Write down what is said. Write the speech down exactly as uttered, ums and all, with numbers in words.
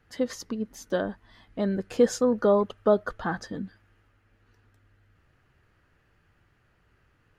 active speedster in the Kissel Gold bug pattern.